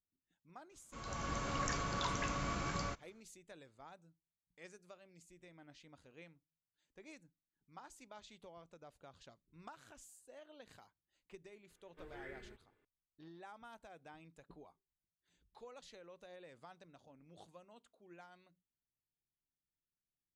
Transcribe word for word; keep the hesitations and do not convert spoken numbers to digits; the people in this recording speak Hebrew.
מה ניסית? האם ניסית לבד? איזה דברים ניסית עם אנשים אחרים? תגיד, מה הסיבה שהתעוררת דווקא עכשיו? מה חסר לך כדי לפתור את הבעיה שלך? למה אתה עדיין תקוע? כל השאלות האלה, הבנתם נכון, מוכוונות כולן